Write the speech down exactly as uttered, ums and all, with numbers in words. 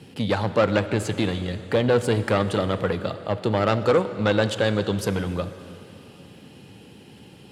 کہ یہاں پر الیکٹریسٹی نہیں ہے، کینڈل سے ہی کام چلانا پڑے گا، اب تم آرام کرو، میں لنچ ٹائم میں تم سے ملوں گا۔